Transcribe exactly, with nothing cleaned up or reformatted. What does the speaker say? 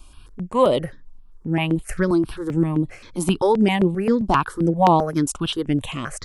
"Good," rang thrilling through the room as the old man reeled back from the wall against which he had been cast.